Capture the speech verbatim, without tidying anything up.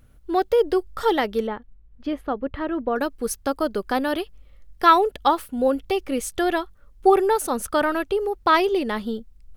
ମୋତେ ଦୁଃଖ ଲାଗିଲା ଯେ ସବୁଠାରୁ ବଡ଼ ପୁସ୍ତକ ଦୋକାନରେ "କାଉଣ୍ଟ୍ ଅଫ୍ ମୋଣ୍ଟେ କ୍ରିଷ୍ଟୋ"ର ପୂର୍ଣ୍ଣ ସଂସ୍କରଣଟି ମୁଁ ପାଇଲି ନାହିଁ।